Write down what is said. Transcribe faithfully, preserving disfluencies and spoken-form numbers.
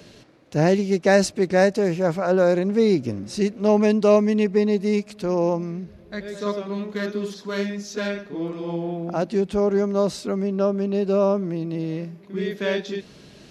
Der Heilige Geist begleite euch auf all euren Wegen. Sit nomen Domini benedictum. Ex hoc nunc et usque in saeculum. Adiutorium nostrum in nomine Domini. Qui fecit